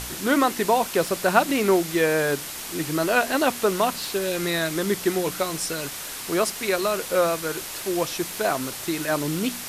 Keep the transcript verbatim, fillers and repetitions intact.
nu är man tillbaka, så att det här blir nog eh, liksom en, en öppen match eh, med, med mycket målchanser. Och jag spelar över två tjugofem till en nittio